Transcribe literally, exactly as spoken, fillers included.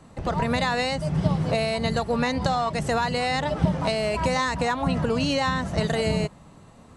Por primera vez eh, en el documento que se va a leer eh, queda, quedamos incluidas el re